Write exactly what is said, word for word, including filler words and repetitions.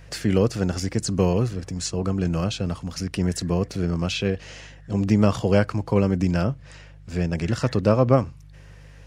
תפילות ונחזיק אצבעות, ותמסור גם לנועה שאנחנו מחזיקים אצבעות וממש עומדים מאחוריה כמו כל המדינה, ונגיד לך תודה רבה.